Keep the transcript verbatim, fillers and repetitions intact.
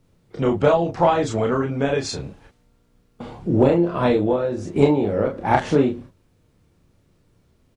Nobel Prize winner in medicine. When I was in Europe, actually